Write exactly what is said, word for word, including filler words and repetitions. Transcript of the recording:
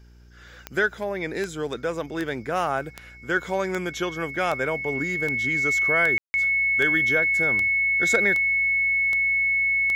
They're calling an Israel that doesn't believe in God, they're calling them the children of God. They don't believe in Jesus Christ. They reject him. They're sitting here